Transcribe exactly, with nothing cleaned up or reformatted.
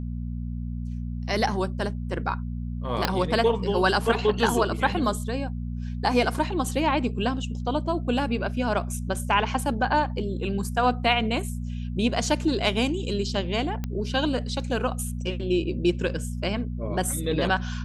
آه لا هو الثلاث ارباع. اه لا هو يعني ثلاث هو برضه الافراح برضه لا هو جزء الافراح يعني. المصريه. لا هي الافراح المصريه عادي كلها مش مختلطه وكلها بيبقى فيها رقص، بس على حسب بقى ال- المستوى بتاع الناس، بيبقى شكل الاغاني اللي شغاله وشغل شكل الرقص اللي بيترقص، فاهم؟ اه بس عندنا انما